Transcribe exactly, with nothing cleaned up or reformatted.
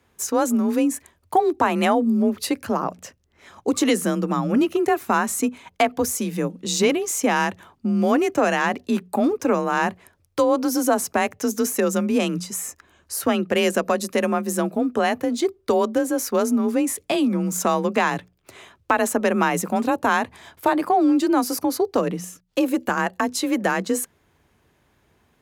suas nuvens com um painel multi-cloud. Utilizando uma única interface, é possível gerenciar, monitorar e controlar todos os aspectos dos seus ambientes. Sua empresa pode ter uma visão completa de todas as suas nuvens em um só lugar. Para saber mais e contratar, fale com um de nossos consultores. Evitar atividades